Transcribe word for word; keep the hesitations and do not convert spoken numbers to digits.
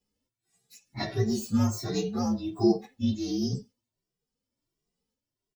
Applaudissements sur les bancs du groupe U D I.